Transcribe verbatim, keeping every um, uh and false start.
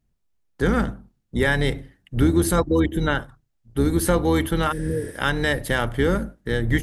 Değil mi? Yani duygusal boyutuna duygusal boyutuna anne, anne şey yapıyor. e, güç